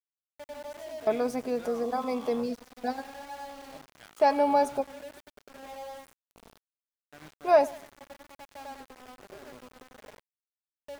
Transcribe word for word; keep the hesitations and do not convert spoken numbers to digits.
Los secretos de la mente misma. O sea, nomás como... No es...